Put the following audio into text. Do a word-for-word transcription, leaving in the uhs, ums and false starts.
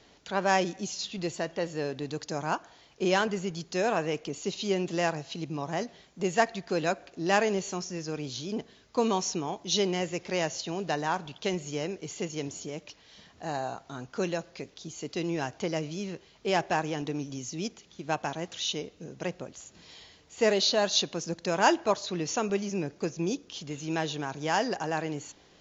travail issu de sa thèse de doctorat, et un des éditeurs, avec Sophie Endler et Philippe Morel, des actes du colloque « La Renaissance des origines, commencement, genèse et création de l'art du quinzième et seizième siècle », euh, un colloque qui s'est tenu à Tel Aviv et à Paris en deux mille dix-huit, qui va paraître chez euh, Brepols. Ces recherches postdoctorales portent sur le symbolisme cosmique des images mariales à la Renaissance.